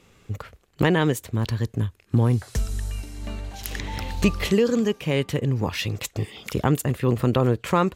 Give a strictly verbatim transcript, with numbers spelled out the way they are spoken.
Mein Name ist Martha Rittner. Moin. Die klirrende Kälte in Washington. Die Amtseinführung von Donald Trump